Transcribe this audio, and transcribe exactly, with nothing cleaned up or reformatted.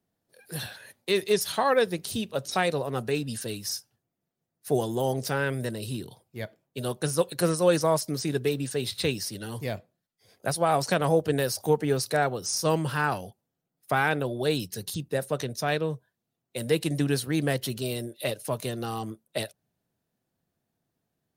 it, it's harder to keep a title on a baby face for a long time than a heel. Yep. You know, because because it's always awesome to see the baby face chase, you know? Yeah. That's why I was kind of hoping that Scorpio Sky would somehow find a way to keep that fucking title, and they can do this rematch again at fucking um at